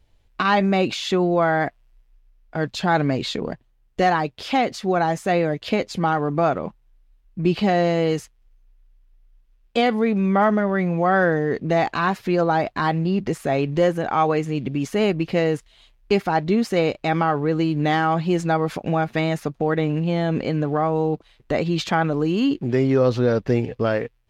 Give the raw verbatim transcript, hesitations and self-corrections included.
I make sure, or try to make sure, that I catch what I say or catch my rebuttal, because every murmuring word that I feel like I need to say doesn't always need to be said, because if I do say it, am I really now his number one fan supporting him in the role that he's trying to lead? Then you also got to think, like,